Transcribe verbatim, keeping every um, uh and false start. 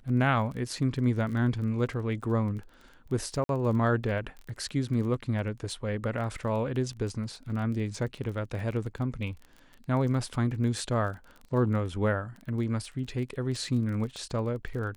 And now it seemed to me that Merrington literally groaned. With Stella Lamar dead, excuse me looking at it this way, but after all, it is business, and I'm the executive at the head of the company. Now we must find a new star, Lord knows where, and we must retake every scene in which Stella appeared.